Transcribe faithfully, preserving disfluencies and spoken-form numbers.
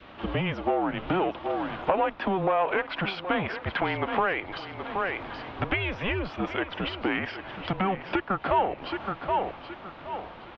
The V's have already built, I like to allow extra space between the frames. The Bees use this extra space to build thicker combs.